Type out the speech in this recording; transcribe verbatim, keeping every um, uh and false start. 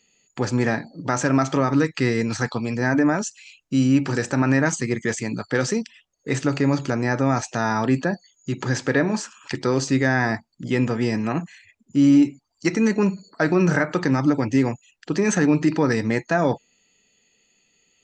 pues mira, va a ser más probable que nos recomienden además y pues de esta manera seguir creciendo. Pero sí, es lo que hemos planeado hasta ahorita y pues esperemos que todo siga yendo bien, ¿no? Y ya tiene algún, algún rato que no hablo contigo. ¿Tú tienes algún tipo de meta o